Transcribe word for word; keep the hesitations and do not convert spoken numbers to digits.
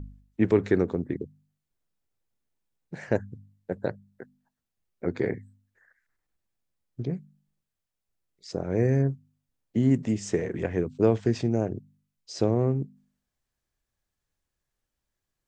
¿Y por qué no contigo? Ok. Ok. Vamos a ver. Y dice, viajero profesional. Son